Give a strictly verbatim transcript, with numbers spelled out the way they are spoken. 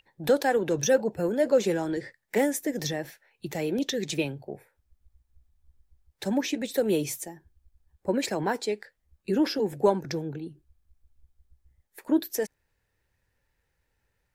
Dotarł do brzegu pełnego zielonych, gęstych drzew i tajemniczych dźwięków. To musi być to miejsce, pomyślał Maciek i ruszył w głąb dżungli. Wkrótce